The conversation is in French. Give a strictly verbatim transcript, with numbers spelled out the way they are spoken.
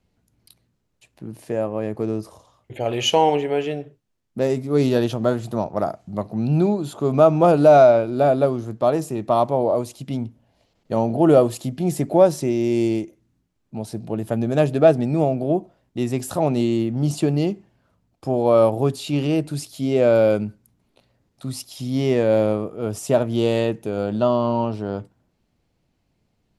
Tu peux faire, il y a quoi d'autre? Faire les chambres, j'imagine. Bah, oui, il y a les chambres, bah, justement, voilà. Donc nous, ce que moi, moi, là, là, là où je veux te parler, c'est par rapport au housekeeping. Et en gros, le housekeeping, c'est quoi? C'est bon, c'est pour les femmes de ménage de base, mais nous, en gros, les extras, on est missionnés pour euh, retirer tout ce qui est, euh, tout ce qui est euh, euh, serviettes, euh, linge.